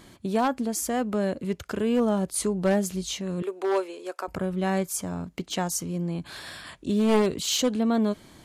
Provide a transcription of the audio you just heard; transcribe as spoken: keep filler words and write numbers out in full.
я для себе відкрила цю безліч любові, яка проявляється під час війни. І що для мене